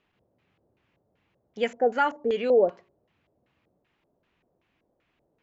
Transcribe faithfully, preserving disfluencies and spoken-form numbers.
Я сказал, вперед!